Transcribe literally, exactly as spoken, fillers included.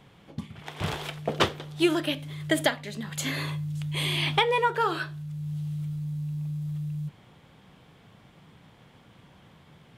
You look at this doctor's note. And then I'll go.